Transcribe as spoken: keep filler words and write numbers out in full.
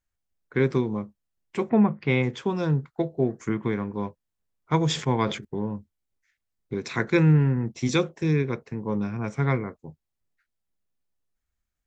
그래도 막 조그맣게 초는 꽂고 불고 이런 거 하고 싶어 가지고 그 작은 디저트 같은 거는 하나 사 가려고.